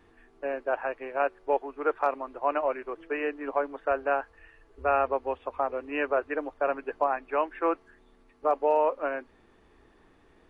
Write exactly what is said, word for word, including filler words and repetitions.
در حقیقت با حضور فرماندهان عالی رتبه نیروهای مسلح و با سخنرانی وزیر محترم دفاع انجام شد و با